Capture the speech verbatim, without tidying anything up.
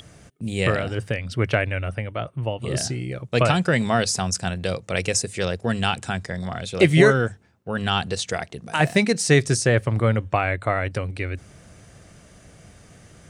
yeah. for other things, which I know nothing about Volvo's yeah. C E O. Like but, conquering Mars sounds kind of dope, but I guess if you're like, we're not conquering Mars, you're like, if you're, we're we're not distracted by I that. I think it's safe to say if I'm going to buy a car, I don't give it